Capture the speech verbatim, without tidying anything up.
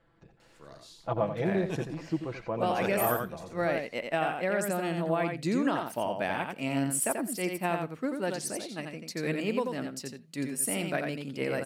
Aber am Ende finde ich super spannend. Well, I guess, right, uh, Arizona and Hawaii do not fall back, and seven states have approved legislation, I think, to enable them to do the same by making daylight